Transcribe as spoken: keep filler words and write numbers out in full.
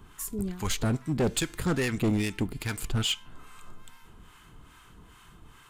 Ja. Wo stand denn der Typ gerade eben, gegen den du gekämpft hast?